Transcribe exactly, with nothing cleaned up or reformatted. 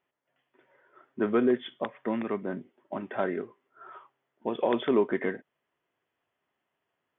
The village of Donrobin, Ontario was also located.